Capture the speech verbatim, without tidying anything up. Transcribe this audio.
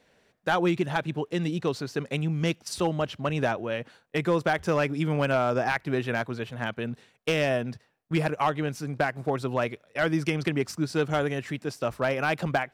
That way you could have people in the ecosystem and you make so much money that way. It goes back to like even when uh, the Activision acquisition happened and we had arguments and back and forth of like, are these games going to be exclusive? How are they going to treat this stuff, right? And I come back